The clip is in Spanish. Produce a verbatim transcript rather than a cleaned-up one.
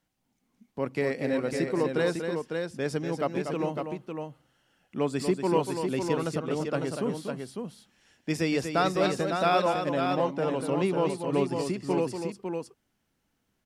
Porque, Porque en el versículo tres de ese mismo capítulo, capítulo los discípulos, los discípulos le hicieron esa pregunta a Jesús. A Jesús. Dice, y estando él sentado en el monte de los olivos, los discípulos